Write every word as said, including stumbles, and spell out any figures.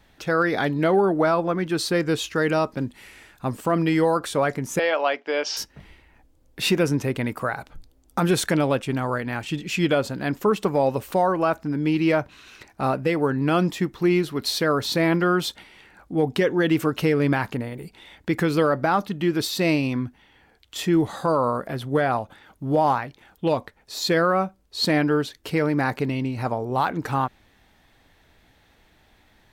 Terry, I know her well. Let me just say this straight up, and I'm from New York, so I can say it like this. She doesn't take any crap. I'm just going to let you know right now. She she doesn't. And first of all, the far left in the media, uh, they were none too pleased with Sarah Sanders. Well, get ready for Kayleigh McEnany, because they're about to do the same to her as well. Why? Look, Sarah Sanders, Kayleigh McEnany have a lot in common.